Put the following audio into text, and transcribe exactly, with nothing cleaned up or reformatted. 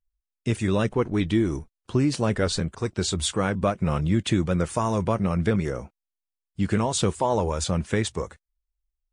If you like what we do, please like us and click the subscribe button on YouTube and the follow button on Vimeo. You can also follow us on Facebook.